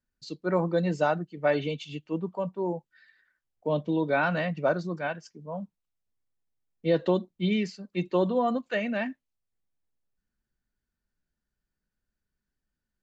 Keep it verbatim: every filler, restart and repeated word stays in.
super organizado, que vai gente de tudo quanto, quanto lugar, né? De vários lugares que vão. E é todo isso, e todo ano tem, né?